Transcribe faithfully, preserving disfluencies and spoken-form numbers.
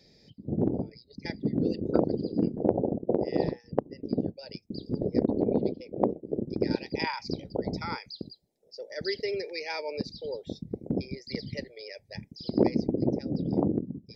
Uh, you just have to be really perfect with him, and then he's your buddy. You have to communicate with him. You gotta ask every time. So everything that we have on this course, he is the epitome of that. He's basically telling you